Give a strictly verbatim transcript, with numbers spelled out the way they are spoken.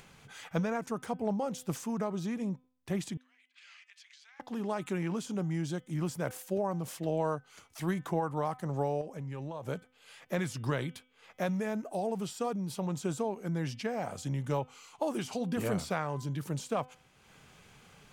And then after a couple of months, the food I was eating tasted great. It's exactly like, you know, you listen to music, you listen to that four on the floor, three chord rock and roll, and you love it, and it's great. And then all of a sudden someone says, oh, and there's jazz. And you go, oh, there's whole different yeah. sounds and different stuff.